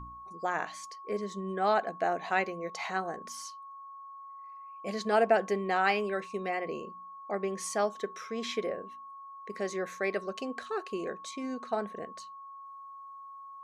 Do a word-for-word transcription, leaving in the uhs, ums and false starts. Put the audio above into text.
last. It is not about hiding your talents. It is not about denying your humanity or being self-depreciative because you're afraid of looking cocky or too confident.